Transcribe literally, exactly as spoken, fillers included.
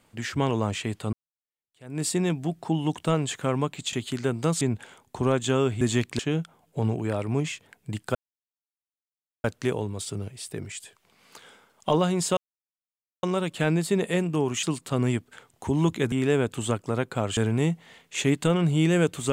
düşman olan şeytanın kendisini bu kulluktan çıkarmak için şekilde nasıl kuracağı hilecekleri onu uyarmış, dikkatli olmasını istemişti. Allah insanlara kendisini en doğru şekilde tanıyıp kulluk ediyle ve tuzaklara karşı şeytanın hile ve tuzak